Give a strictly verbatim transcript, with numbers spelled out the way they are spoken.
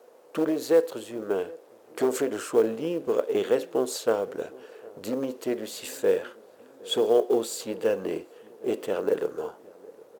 Tous les êtres humains qui ont fait le choix libre et responsable d'imiter Lucifer seront aussi damnés éternellement.